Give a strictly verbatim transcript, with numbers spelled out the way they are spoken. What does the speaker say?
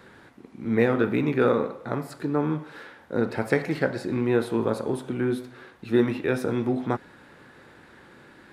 mehr oder weniger ernst genommen. Äh, tatsächlich hat es in mir so was ausgelöst, ich will mich erst an ein Buch machen.